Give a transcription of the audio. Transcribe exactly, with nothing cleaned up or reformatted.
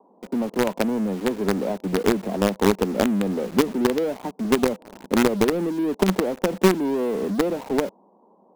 في مشروع قانون الزجر الاعتداءات على قوات الامن الداخلي. هذا حسب زاد البيان اللي كنت اثرته البارح